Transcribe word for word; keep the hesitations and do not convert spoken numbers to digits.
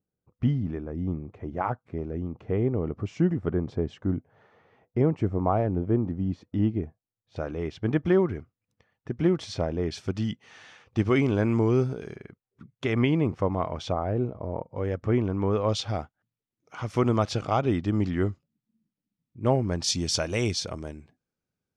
bil, eller i en kajak, eller i en kano, eller på cykel for den sags skyld. Eventyr for mig er nødvendigvis ikke sejlads, men det blev det. Det blev til sejlads, fordi det på en eller anden måde øh, gav mening for mig at sejle, og, og jeg på en eller anden måde også har, har fundet mig til rette i det miljø. Når man siger sejlads, og man